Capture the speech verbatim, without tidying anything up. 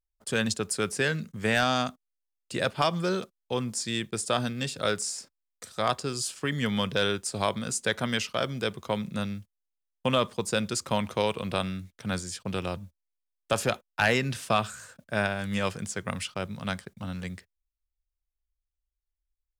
aktuell nicht dazu erzählen. Wer die App haben will und sie bis dahin nicht als gratis Freemium-Modell zu haben ist, der kann mir schreiben, der bekommt einen hundert Prozent Discount-Code und dann kann er sie sich runterladen. Dafür einfach äh, mir auf Instagram schreiben und dann kriegt man einen Link.